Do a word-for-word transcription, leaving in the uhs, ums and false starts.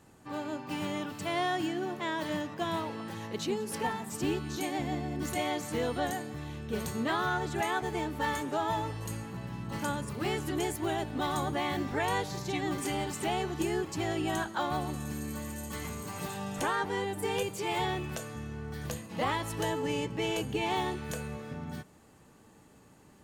Book, it'll tell you how to go. Choose God's teaching instead of silver. Get knowledge rather than find gold. Cause wisdom is worth more than precious jewels. It'll stay with you till you're old. Proverbs eight ten, that's where we begin.